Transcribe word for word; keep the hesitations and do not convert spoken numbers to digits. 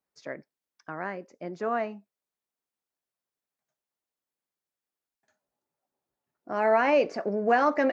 Mustard. All right. Enjoy. All right. Welcome